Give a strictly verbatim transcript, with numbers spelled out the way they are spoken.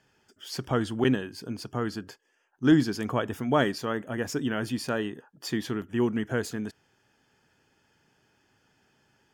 supposed winners and supposed losers in quite different ways. So I, I guess, you know, as you say, to sort of the ordinary person in the